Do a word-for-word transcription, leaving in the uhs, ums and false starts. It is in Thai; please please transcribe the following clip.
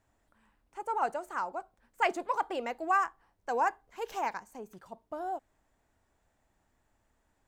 ถ้าเจ้าบ่าวเจ้าสาวก็ใส่ชุดปกติไหมกูว่าแต่ว่าให้แขกอะใส่สีคอปเปอร์